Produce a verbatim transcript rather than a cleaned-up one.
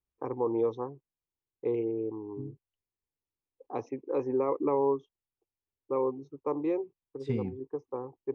armoniosa. em, así, así la, la voz, la voz no está tan bien, pero si la Sí, música está,